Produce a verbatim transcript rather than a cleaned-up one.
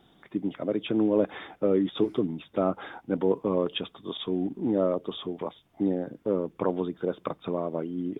aktivních Američanů, ale jsou to místa, nebo často to jsou, to jsou vlastně provozy, které zpracovávají